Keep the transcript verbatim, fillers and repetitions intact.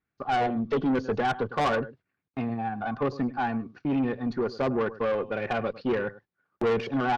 I'm taking this adaptive card and I'm posting, I'm feeding it into a sub workflow that I have up here, which interacts